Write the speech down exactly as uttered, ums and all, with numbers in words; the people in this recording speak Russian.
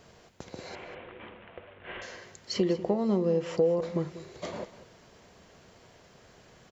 силиконовые формы